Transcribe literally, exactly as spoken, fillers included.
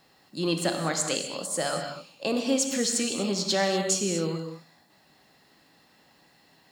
You need something more stable. So in his pursuit and his journey to